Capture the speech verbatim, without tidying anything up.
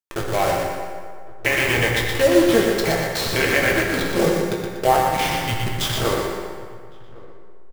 In an exchange of texts and evidence, one sheet.